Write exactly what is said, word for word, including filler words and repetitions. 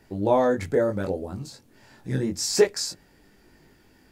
large bare metal ones. You'll need six